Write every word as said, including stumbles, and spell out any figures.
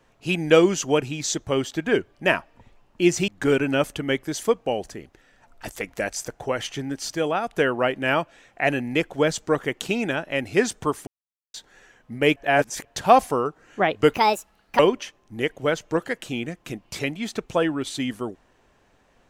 He knows what he's supposed to do. Now, is he good enough to make this football team? I think that's the question that's still out there right now. And a Nick Westbrook-Akina and his performance make that tougher. Right. Because Coach Nick Westbrook-Akina continues to play receiver.